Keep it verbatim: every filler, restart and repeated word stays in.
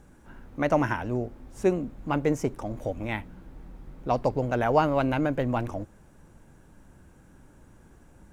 ไม่ต้องมาหาลูกซึ่งมันเป็นสิทธิ์ของผมไงเราตกลงกันแล้วว่าวันนั้นมันเป็นวันของ